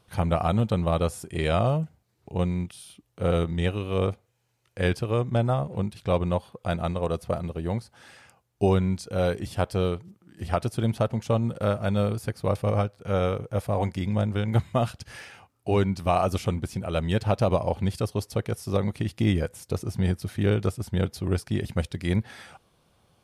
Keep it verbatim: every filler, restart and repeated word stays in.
kam da an und dann war das er und äh, mehrere ältere Männer und ich glaube noch ein anderer oder zwei andere Jungs. Und äh, ich hatte ich hatte zu dem Zeitpunkt schon äh, eine Sexualerfahrung äh, gegen meinen Willen gemacht und war also schon ein bisschen alarmiert, hatte aber auch nicht das Rüstzeug jetzt zu sagen, okay, ich gehe jetzt. Das ist mir hier zu viel, das ist mir zu risky, ich möchte gehen.